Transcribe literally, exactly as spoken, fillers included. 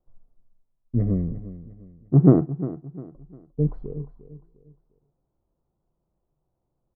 Mm-hmm. Mm-hmm. I think so.